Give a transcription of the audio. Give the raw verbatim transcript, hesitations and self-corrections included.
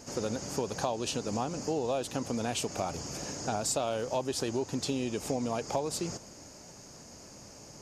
for the, for the coalition at the moment, all of those come from the National Party. Uh, so obviously we'll continue to formulate policy.